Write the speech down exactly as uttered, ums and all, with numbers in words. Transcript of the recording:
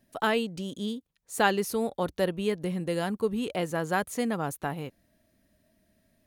I D E ثالثوں اور تربیت دہندگان کو بھی اعزازات سے نوازتا ہے۔